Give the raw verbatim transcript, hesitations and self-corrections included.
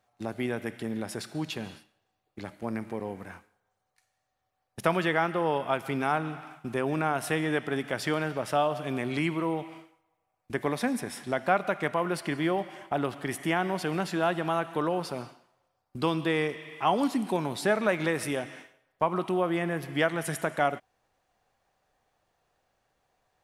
las vidas de quienes las escuchan y las ponen por obra. Estamos llegando al final de una serie de predicaciones basadas en el libro de Colosenses, la carta que Pablo escribió a los cristianos en una ciudad llamada Colosa, donde aún sin conocer la iglesia, Pablo tuvo a bien enviarles esta carta.